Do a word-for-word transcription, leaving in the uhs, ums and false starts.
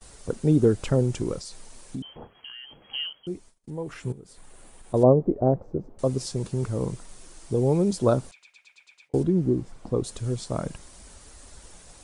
but neither turned to us. Motionless along the axis of the sinking cone, the woman's left, holding Ruth close to her side.